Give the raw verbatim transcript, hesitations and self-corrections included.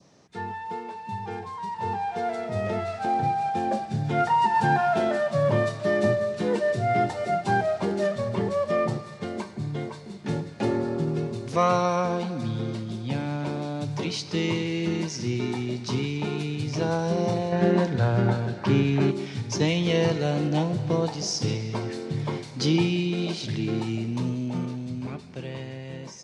Vai minha tristeza e diz a ela que sem ela não pode ser. Diz-lhe numa prece.